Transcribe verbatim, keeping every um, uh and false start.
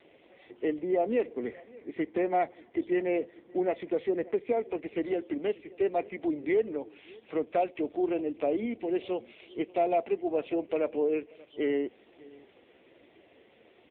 el día miércoles. Sistema que tiene una situación especial porque sería el primer sistema tipo invierno frontal que ocurre en el país, por eso está la preocupación para poder eh,